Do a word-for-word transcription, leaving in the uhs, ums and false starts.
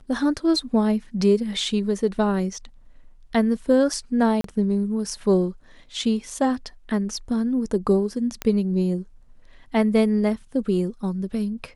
The hunter's wife did as she was advised, and the first night the moon was full, she sat and spun with a golden spinning wheel, and then left the wheel on the bank.